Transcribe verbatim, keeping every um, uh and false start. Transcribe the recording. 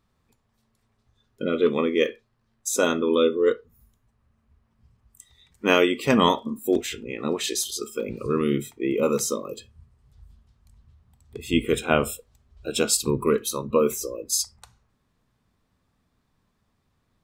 and I didn't want to get sand all over it. Now you cannot, unfortunately, and I wish this was a thing, remove the other side. If you could have adjustable grips on both sides.